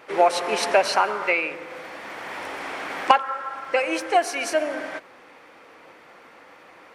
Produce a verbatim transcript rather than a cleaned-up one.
It was Easter Sunday. But the Easter season